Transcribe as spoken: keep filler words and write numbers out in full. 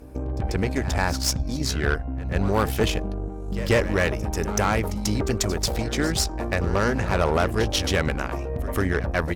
to make your tasks easier and more efficient. Get ready to dive deep into its features and learn how to leverage Gemini for your everyday